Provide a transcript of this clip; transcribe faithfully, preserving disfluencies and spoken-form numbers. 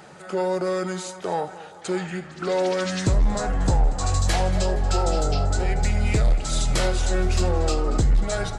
Go to the store till you blowing up my phone on the road. Baby, I just lost control. These nights